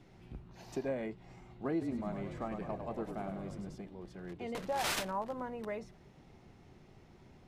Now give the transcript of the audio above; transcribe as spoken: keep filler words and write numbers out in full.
Today, raising money trying to help other families in the Saint Louis area. And it does, and all the money raised